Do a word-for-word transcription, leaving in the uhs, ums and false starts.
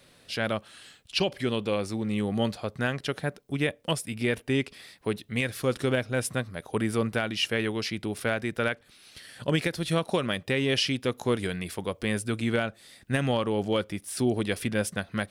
csapjon oda az Unió, mondhatnánk, csak hát ugye azt ígérték, hogy mérföldkövek lesznek, meg horizontális feljogosító feltételek, amiket, hogyha a kormány teljesít, akkor jönni fog a pénzdögivel. Nem arról volt itt szó, hogy a Fidesznek meg